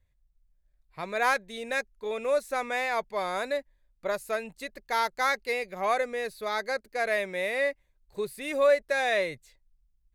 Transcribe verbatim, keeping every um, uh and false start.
हमरा दिनक कोनो समय अपन प्रसन्नचित्त काकाकेँ घरमे स्वागत करयमे खुशी होइत अछि।